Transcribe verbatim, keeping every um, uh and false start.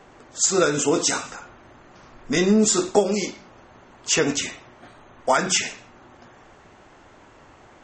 诗人所讲的，民是公义、清洁、完全。